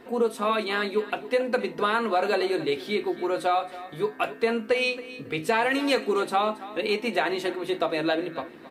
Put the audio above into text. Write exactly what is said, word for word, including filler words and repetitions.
कुरो छ यहाँ यो अत्यन्त विद्वान वर्गले यो लेखिएको कुरो छ, यो अत्यन्तै विचारणीय कुरो छ र यति जानिसकेपछि तपाईहरुलाई पनि